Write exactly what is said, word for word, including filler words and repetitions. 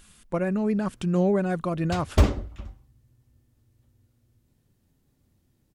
But I know enough to know when I've got enough.